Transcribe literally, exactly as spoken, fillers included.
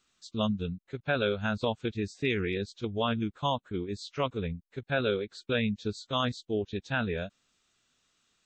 London, Capello has offered his theory as to why Lukaku is struggling. Capello explained to Sky Sport Italia,